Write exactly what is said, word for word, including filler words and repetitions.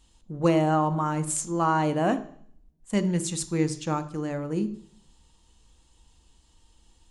"Well, my slider," said Mister Squeers jocularly,